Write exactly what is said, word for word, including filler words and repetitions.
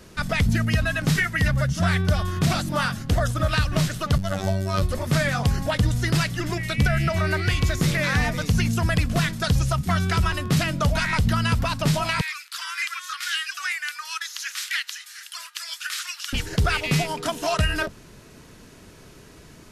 Bacteria and inferior protractor. Plus my personal outlook is looking for the whole world to prevail. Why you seem like you loop the third note on a major scale? I haven't seen so many whack ducks since I first got my Nintendo. Got my gun out, about to pull out. Babble porn comes harder than a